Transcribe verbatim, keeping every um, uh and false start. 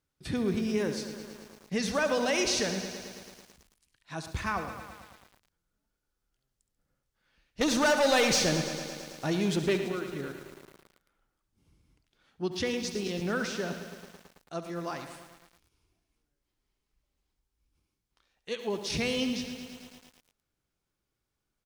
who he is. His revelation has power. His revelation, I use a big word here, will change the inertia of your life. It will change